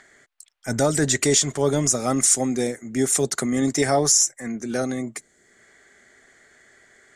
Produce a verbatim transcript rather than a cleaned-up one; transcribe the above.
Adult education programs are run from the Beaufort Community House and Learning